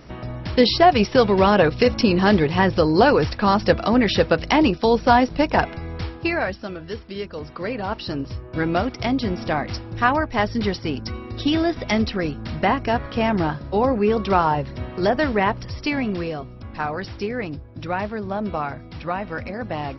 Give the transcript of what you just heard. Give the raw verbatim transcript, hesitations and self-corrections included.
The Chevy Silverado fifteen hundred has the lowest cost of ownership of any full-size pickup. Here are some of this vehicle's great options: remote engine start, power passenger seat, keyless entry, backup camera, four-wheel drive, leather-wrapped steering wheel, power steering, driver lumbar, driver airbag,